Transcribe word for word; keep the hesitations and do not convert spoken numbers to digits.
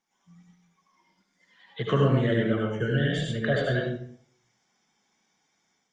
Ekonomiari dagokionez, nekazari